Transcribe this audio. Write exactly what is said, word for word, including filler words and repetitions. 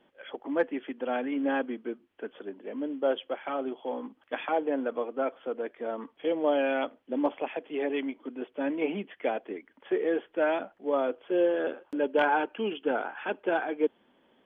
حکوومەتی فیدرالی نابی بتەچڕێنرێ. من باش بە حاڵی خۆم کە حالیان لە بەغدا قسە دەکەم پێم وایە لە مەسلحەتی هەرێمی کوردستانی هیچ کاتێک چ ئێستا و چ لە داهاتووشدا حتا ئەگەر